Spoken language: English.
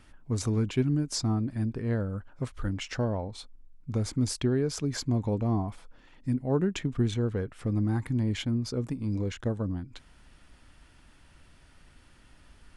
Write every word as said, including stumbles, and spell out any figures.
was the legitimate son and heir of Prince Charles, thus mysteriously smuggled off in order to preserve it from the machinations of the English government.